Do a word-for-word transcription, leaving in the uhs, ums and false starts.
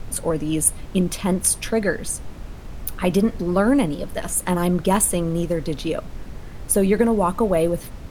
or these intense triggers. I didn't learn any of this, and I'm guessing neither did you. So you're going to walk away with